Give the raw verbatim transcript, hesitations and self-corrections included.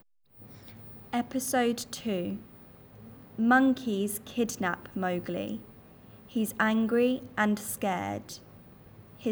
Episode two. Monkeys kidnap Mowgli. He's angry and scared.